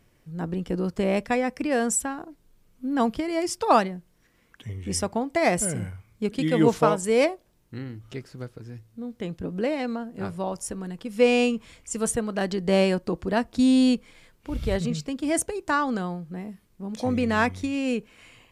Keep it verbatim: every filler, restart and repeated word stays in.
na brinquedoteca e a criança não querer a história. Entendi. Isso acontece. É. E o que, e que eu vou fa... fazer? O hum, que, que você vai fazer? Não tem problema. Eu ah. volto semana que vem. Se você mudar de ideia, eu tô por aqui. Porque a gente tem que respeitar ou não, né? Vamos Sim. combinar que